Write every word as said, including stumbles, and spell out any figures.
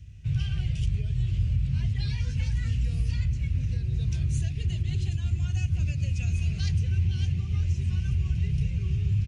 سپیده بیا کنار مادر تا بهت اجازه. بچه رو بعد با ماشین منو بردی بیرون.